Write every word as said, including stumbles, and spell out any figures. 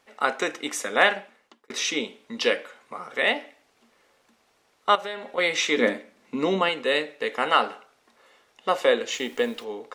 atât X L R cât și jack mare, avem o ieșire numai de pe canal. La fel și pentru